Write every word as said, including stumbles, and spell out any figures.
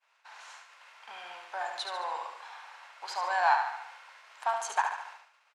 嗯，不然就无所谓了，放弃吧。